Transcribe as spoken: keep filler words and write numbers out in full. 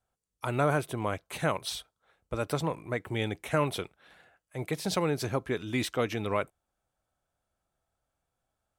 I know how to do my accounts, but that does not make me an accountant. And getting someone in to help you at least guide you in the right